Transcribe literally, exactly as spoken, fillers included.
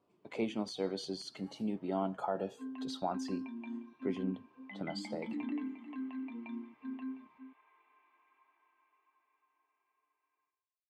Occasional services continue beyond Cardiff to Swansea, Bridgend to Maesteg.